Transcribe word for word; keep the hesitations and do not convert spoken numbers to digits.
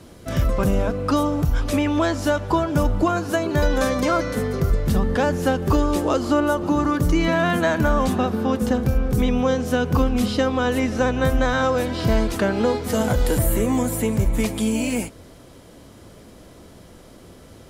Pone yako mimweza kondo kwanza inanganyota. Toka zako wazola kurutiana naomba futa. Mimweza konishamalizana nawe shaika nukta. Hata simu sinipigie.